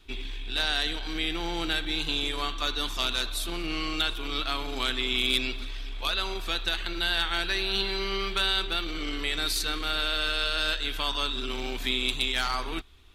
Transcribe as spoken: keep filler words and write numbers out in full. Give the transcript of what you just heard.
لا يؤمنون به وقد خلت سنة الأولين ولو فتحنا عليهم بابا من السماء فظلوا فيه يعرجون